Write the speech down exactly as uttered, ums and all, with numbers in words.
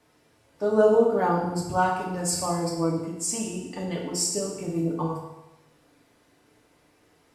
The level ground was blackened as far as one could see, and it was still giving off